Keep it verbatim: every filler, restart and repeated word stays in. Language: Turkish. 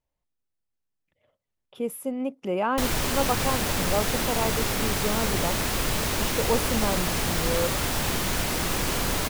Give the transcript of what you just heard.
Kesinlikle. Yani şuna bakar mısın? Galatasaray'daki vizyona giden işte Osimhen düşünüyor.